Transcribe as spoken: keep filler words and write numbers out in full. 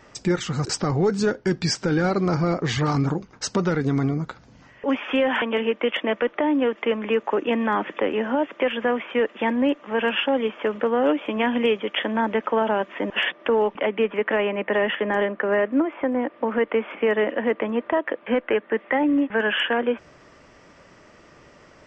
з першага стагоддзя эпісталярнага жанру. Спадарыня Манюнак. Усе энергетычныя пытанні, у тым ліку і нафта, і газ, перш за ўсё, яны вырашаліся ў Беларусі, нягледзячы на дэкларацыі, што абедзве краіны перайшлі на рынкавыя адносіны. У гэтай сферы гэта не так. Гэтыя пытанні вырашались